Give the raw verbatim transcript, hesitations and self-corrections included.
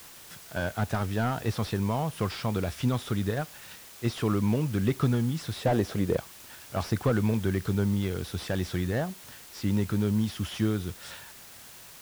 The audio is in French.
euh, intervient essentiellement sur le champ de la finance solidaire et sur le monde de l'économie sociale et solidaire. Alors c'est quoi le monde de l'économie euh, sociale et solidaire? C'est une économie soucieuse